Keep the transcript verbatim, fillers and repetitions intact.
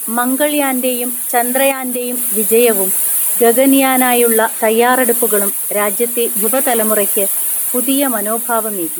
മംഗൾയാന്റെയും ചന്ദ്രയാന്റെയും വിജയവും ഗഗൻയാനായുള്ള തയ്യാറെടുപ്പുകളും രാജ്യത്തെ യുവതലമുറയ്ക്ക് പുതിയ മനോഭാവമേകി.